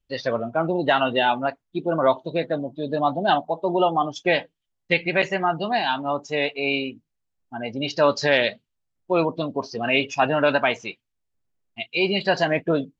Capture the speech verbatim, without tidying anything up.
চেষ্টা করলাম, কারণ তুমি জানো যে আমরা কি পরিমাণ রক্ত খেয়ে একটা মুক্তিযুদ্ধের মাধ্যমে আমরা কতগুলো মানুষকে স্যাক্রিফাইসের মাধ্যমে আমরা হচ্ছে এই মানে জিনিসটা হচ্ছে পরিবর্তন করছি, মানে এই স্বাধীনতাটা পাইছি। হ্যাঁ, এই জিনিসটা হচ্ছে আমি একটু